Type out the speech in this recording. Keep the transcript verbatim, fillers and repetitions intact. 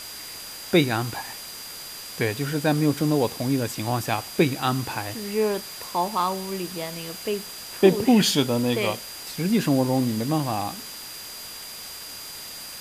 被安排。对，就是在没有征得我同意的情况下被安排，就是桃花坞里边那个被被 push 的那个，实际生活中你没办法